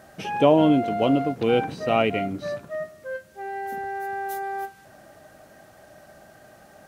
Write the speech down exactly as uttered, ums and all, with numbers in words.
Down into one of the work sidings.